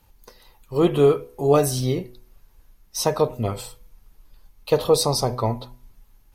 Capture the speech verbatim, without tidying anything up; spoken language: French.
Rue de Oisier, cinquante-neuf, quatre cent cinquante